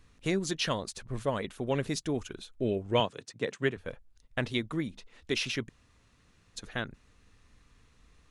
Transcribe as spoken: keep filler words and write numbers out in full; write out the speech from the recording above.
Here was a chance to provide for one of his daughters, or rather to get rid of her, and he agreed that she should be of hand.